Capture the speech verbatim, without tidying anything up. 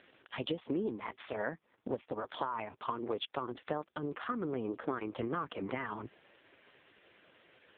"I just mean that, sir," was the reply, upon which Gaunt felt uncommonly inclined to knock him down.